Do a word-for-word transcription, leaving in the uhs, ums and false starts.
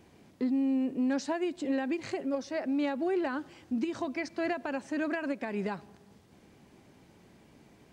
Nos ha dicho, la Virgen, o sea, mi abuela dijo que esto era para hacer obras de caridad.